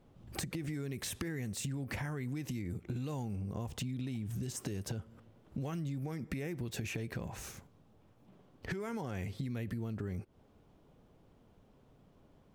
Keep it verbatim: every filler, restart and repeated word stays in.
to give you an experience you will carry with you long after you leave this theatre, one you won't be able to shake off. Who am I, you may be wondering?